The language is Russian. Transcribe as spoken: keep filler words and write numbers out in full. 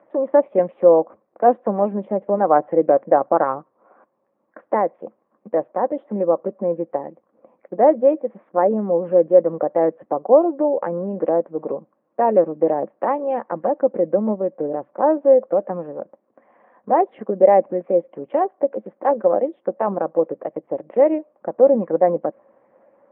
Не совсем все ок. Кажется, можно начинать волноваться, ребят. Да, пора. Кстати, достаточно любопытная деталь. Когда дети со своим уже дедом катаются по городу, они играют в игру. Тайлер убирает здание, а Бека придумывает и рассказывает, кто там живет. Мальчик убирает полицейский участок, и сестра говорит, что там работает офицер Джерри, который никогда не подходит.